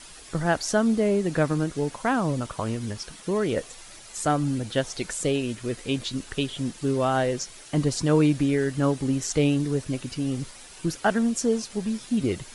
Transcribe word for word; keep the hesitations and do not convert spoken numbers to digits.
Perhaps someday the government will crown a columnist laureate, some majestic sage with ancient patient blue eyes and a snowy beard nobly stained with nicotine, whose utterances will be heeded